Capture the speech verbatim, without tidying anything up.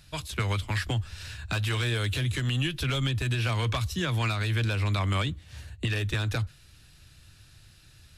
Le retranchement a duré quelques minutes. L'homme était déjà reparti avant l'arrivée de la gendarmerie. Il a été interpellé.